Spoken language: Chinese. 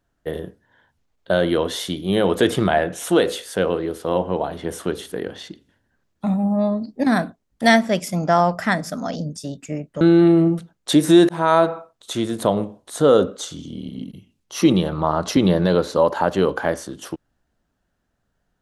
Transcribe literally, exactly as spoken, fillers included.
呃游戏，因为我最近买了 Switch，所以我有时候会玩一些 Switch 的游戏。哦，那 Netflix 你都看什么影集居多？嗯，其实它其实从这几去年嘛，去年那个时候它就有开始出。